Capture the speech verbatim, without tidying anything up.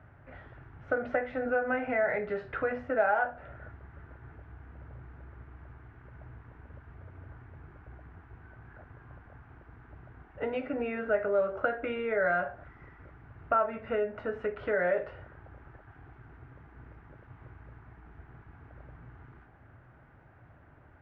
some sections of my hair and just twist it up. And you can use like a little clippy or a bobby pin to secure it.